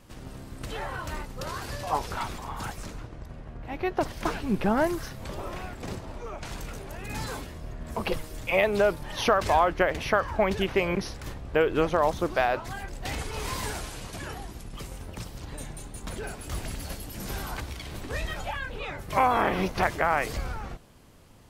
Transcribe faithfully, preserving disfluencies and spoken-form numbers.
Oh, come on. Can I get the fucking guns? Okay, and the sharp object, sharp pointy things. Th those are also bad. Oh, I hate that guy.